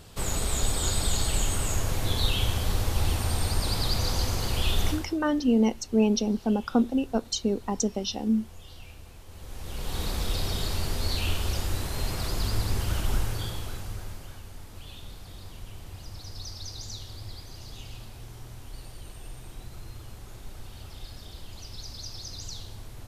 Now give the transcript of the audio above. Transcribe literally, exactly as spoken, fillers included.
Can command units ranging from a company up to a division.